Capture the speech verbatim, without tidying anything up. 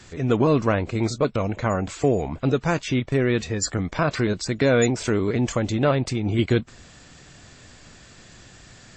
in the world rankings but on current form, and the patchy period his compatriots are going through in twenty nineteen he could